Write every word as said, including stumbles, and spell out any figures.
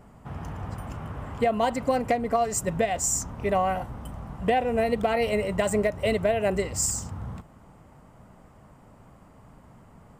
Yeah, Magic Wand chemical is the best, you know, uh, better than anybody, and it doesn't get any better than this.